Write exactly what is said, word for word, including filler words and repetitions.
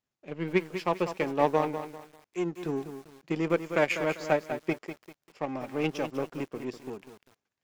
Every week, shoppers can log on into Delivered Fresh website and pick from a range of locally produced food.